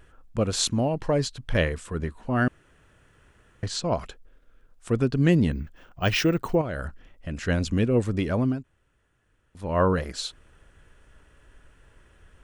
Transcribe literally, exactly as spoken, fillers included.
but a small price to pay for the acquirement I sought. For the dominion I should acquire and transmit over the element of our race.